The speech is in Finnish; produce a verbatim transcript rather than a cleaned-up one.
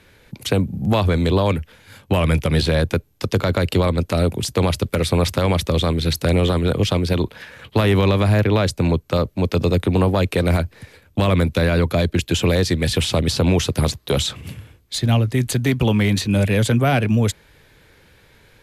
sen vahvemmilla on valmentamiseen. Että totta kai kaikki valmentaa joku sit omasta persoonasta ja omasta osaamisesta. Ja ne osaamisen, osaamisen laji voi olla vähän erilaista, mutta, mutta tota, kyllä mun on vaikea nähdä valmentajaa, joka ei pystyisi olemaan esimies jossain missä muussa tahansa työssä. Sinä olet itse diplomi-insinööri, jos en väärin muista.